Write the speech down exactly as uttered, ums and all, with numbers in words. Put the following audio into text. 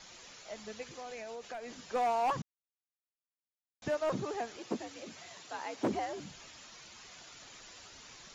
and the next morning I woke up, it's gone. Don't know who have eaten it, but I guess